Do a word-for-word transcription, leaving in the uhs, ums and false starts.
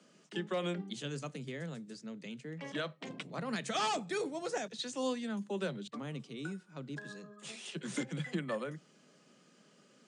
Keep running. You sure there's nothing here? Like, there's no danger? Yep. Why don't I try? Oh, dude, what was that? It's just a little, you know, full damage. Am I in a cave? How deep is it? You're not in.